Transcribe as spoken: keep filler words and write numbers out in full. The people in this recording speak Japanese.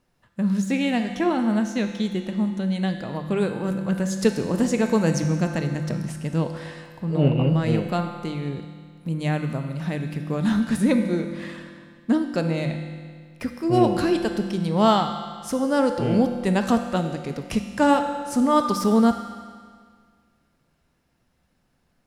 不思議、なんか今日の話を聞いてて本当になんか、まあ、これ私ちょっと私が今度は自分語りになっちゃうんですけど、この「甘い予感」っていうミニアルバムに入る曲はなんか全部なんかね、曲を書いた時にはそうなると思ってなかったんだけど、結果その後そうな